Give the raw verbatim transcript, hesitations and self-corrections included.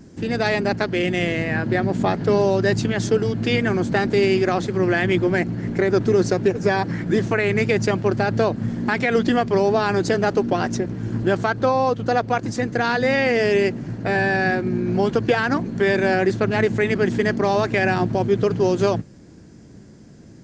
Fine dai, è andata bene, abbiamo fatto decimi assoluti nonostante i grossi problemi, come credo tu lo sappia già, di freni che ci hanno portato anche all'ultima prova, non ci è andato pace. Abbiamo fatto tutta la parte centrale eh, molto piano per risparmiare i freni per il fine prova che era un po' più tortuoso.